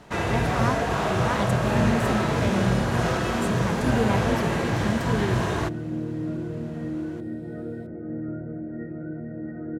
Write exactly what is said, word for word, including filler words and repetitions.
นะคะอาจจะเป็นสถานเป็นสถานที่ดูแลผู้สูงอายุทั้งคืน